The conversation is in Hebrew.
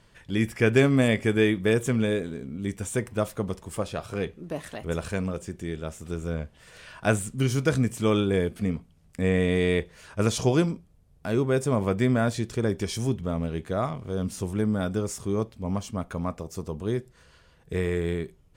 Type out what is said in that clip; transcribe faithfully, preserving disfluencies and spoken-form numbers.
להתקדם כדי בעצם להתעסק דווקא בתקופה שאחרי. בהחלט. ולכן רציתי לעשות איזה... אז ברשותך נצלול פנימה. אז השחורים היו בעצם עבדים מאז שהתחילה ההתיישבות באמריקה, והם סובלים מהיעדר זכויות ממש מהקמת ארצות הברית.